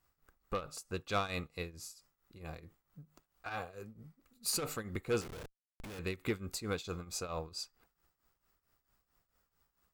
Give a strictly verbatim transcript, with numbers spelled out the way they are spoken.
but the giant is, you know, uh, suffering because of it. You know, they've given too much of themselves.